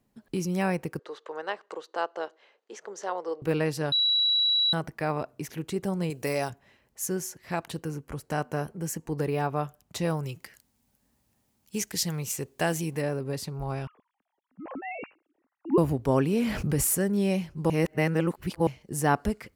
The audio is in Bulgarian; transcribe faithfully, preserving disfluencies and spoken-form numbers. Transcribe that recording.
Извинявайте, като споменах простата, искам само да отбележа една такава изключителна идея с хапчета за простата да се подарява челник. Искаше ми се тази идея да беше моя. Главоболие, безсъние, запек,